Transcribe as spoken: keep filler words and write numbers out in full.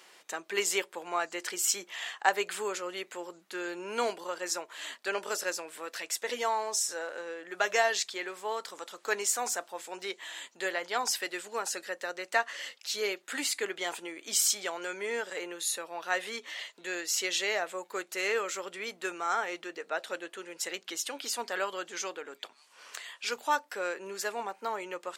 C'est un plaisir pour moi d'être ici avec vous aujourd'hui pour de nombreuses raisons. De nombreuses raisons. Votre expérience, euh, le bagage qui est le vôtre, votre connaissance approfondie de l'Alliance fait de vous un secrétaire d'État qui est plus que le bienvenu ici en Namur et nous serons ravis de siéger à vos côtés aujourd'hui, demain et de débattre de toute une série de questions qui sont à l'ordre du jour de l'OTAN. Je crois que nous avons maintenant une opportunité